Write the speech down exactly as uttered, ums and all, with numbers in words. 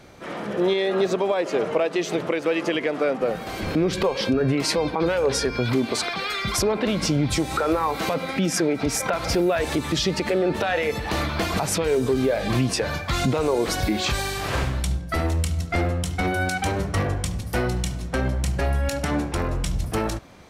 Не, не забывайте про отечественных производителей контента. Ну что ж, надеюсь, вам понравился этот выпуск. Смотрите YouTube-канал, подписывайтесь, ставьте лайки, пишите комментарии. А с вами был я, Витя. До новых встреч!